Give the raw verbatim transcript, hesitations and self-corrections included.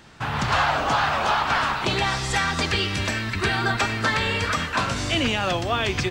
Any other way,